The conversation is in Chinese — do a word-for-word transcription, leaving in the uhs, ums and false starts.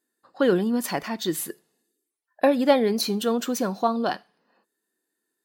会有人因为踩踏致死。而一旦人群中出现慌乱，